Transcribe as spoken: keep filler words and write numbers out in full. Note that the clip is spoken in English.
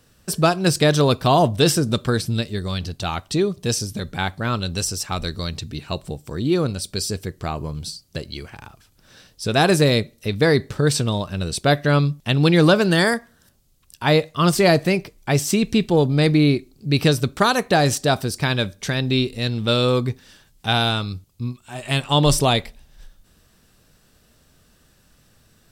this button to schedule a call, this is the person that you're going to talk to. This is their background, and this is how they're going to be helpful for you and the specific problems that you have. So that is a, a very personal end of the spectrum. And when you're living there, I honestly, I think I see people maybe because the productized stuff is kind of trendy, in vogue, um, and almost like